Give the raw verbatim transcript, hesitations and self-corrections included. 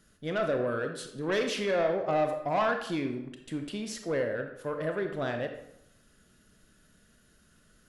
In other words, the ratio of r cubed to t squared for every planet